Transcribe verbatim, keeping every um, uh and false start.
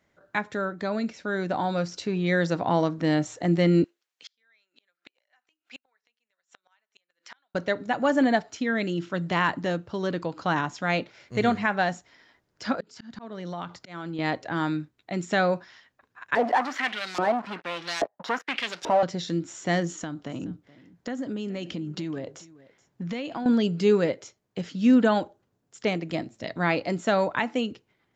After going through the almost two years of all of this, and then hearing, you know, p I think people were thinking there was some light at the end of the tunnel, but there that wasn't enough tyranny for that the political class, right? They don't Mhm. have us to to totally locked down yet, um, and so I I just had to remind people that just because a politician says something doesn't mean they can do it. They only do it if you don't stand against it, right? And so I think